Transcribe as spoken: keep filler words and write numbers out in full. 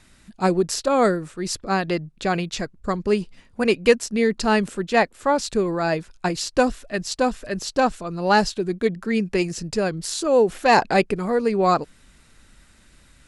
"I would starve," responded Johnny Chuck promptly. "When it gets near time for Jack Frost to arrive, I stuff and stuff and stuff on the last of the good green things until I'm so fat I can hardly waddle."